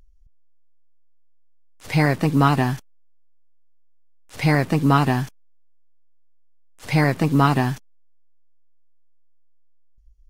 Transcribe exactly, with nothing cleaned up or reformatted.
Parathigmata. Parathigmata. Parathigmata.